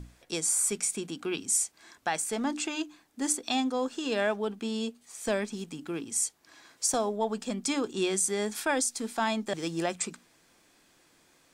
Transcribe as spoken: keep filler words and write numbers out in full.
is sixty degrees. By symmetry, this angle here would be thirty degrees. So what we can do is uh, first to find the, the electric